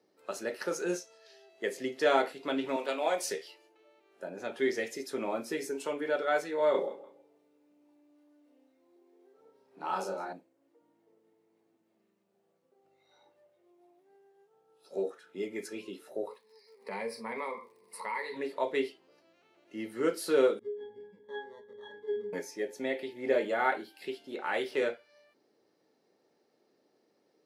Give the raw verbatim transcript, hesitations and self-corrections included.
was Leckeres ist. Jetzt liegt da, kriegt man nicht mehr unter neunzig. Dann ist natürlich sechzig zu neunzig sind schon wieder dreißig Euro. Nase rein. Frucht. Hier geht's richtig Frucht. Da ist manchmal, frage ich mich, ob ich die Würze... Jetzt merke ich wieder, ja, ich kriege die Eiche